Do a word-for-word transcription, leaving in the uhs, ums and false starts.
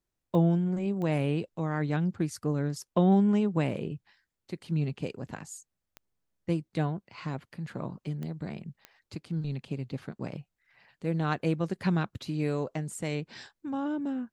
only way, or our young preschoolers' only way to communicate with us. They don't have control in their brain to communicate a different way. They're not able to come up to you and say, Mama,